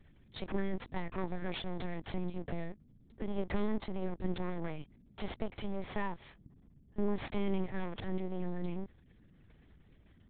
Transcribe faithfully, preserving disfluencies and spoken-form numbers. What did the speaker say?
She glanced back over her shoulder at Saint Hubert, but he had gone to the open doorway to speak to Youssef, who was standing out under the awning.